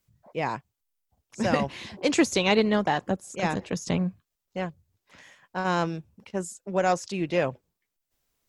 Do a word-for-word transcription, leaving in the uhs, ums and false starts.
Yeah. So interesting. I didn't know that. That's, yeah. that's interesting. Yeah. Um, because what else do you do?